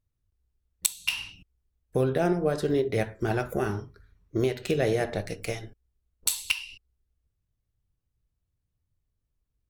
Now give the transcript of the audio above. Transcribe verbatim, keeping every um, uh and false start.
Pol dano waco ni dek malakwang mit ki layata keken.